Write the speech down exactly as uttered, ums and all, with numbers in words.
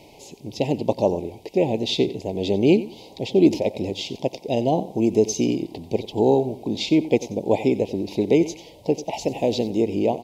امتحان البكالوريا. قلت لها هذا الشيء زعما جميل، شنو اللي دفعك لهذا الشيء؟ قالت لك انا وليداتي كبرتهم وكل شيء، بقيت وحيده في البيت، قلت احسن حاجه ندير هي